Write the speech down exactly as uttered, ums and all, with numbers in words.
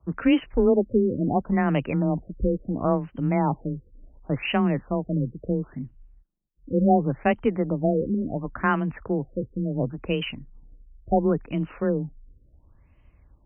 Increased political and economic emancipation of the masses has shown itself in education. It has affected the development of a common school system of education, public and free.